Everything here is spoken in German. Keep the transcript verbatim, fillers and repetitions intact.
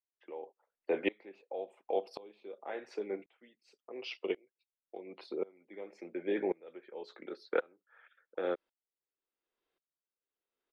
Flow, der wirklich auf auf solche einzelnen Tweets anspringt und, ähm, die ganzen Bewegungen dadurch ausgelöst werden. Äh